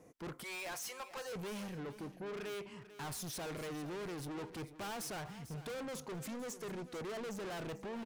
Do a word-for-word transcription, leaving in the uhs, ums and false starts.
porque así no puede ver lo que ocurre a sus alrededores, lo que pasa en todos los confines territoriales de la República